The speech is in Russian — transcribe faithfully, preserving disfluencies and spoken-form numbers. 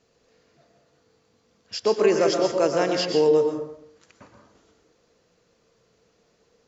Что произошло в Казани школа?